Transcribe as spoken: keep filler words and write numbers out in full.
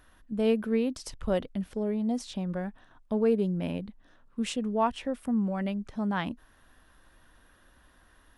They agreed to put in Florina's chamber a waiting maid, who should watch her from morning till night.